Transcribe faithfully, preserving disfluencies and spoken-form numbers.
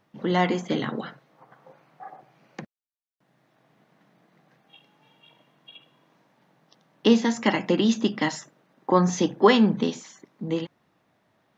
moleculares del agua. Esas características consecuentes de